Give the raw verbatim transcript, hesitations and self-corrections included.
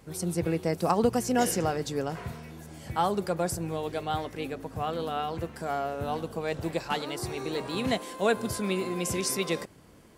senzibilitetu. Alduka si nosila već bila? Alduka, baš sam ovoga malo prije ga pohvalila, Alduka, Aldukove duge haljine su mi bile divne. Ovaj put su mi, mi se više sviđaju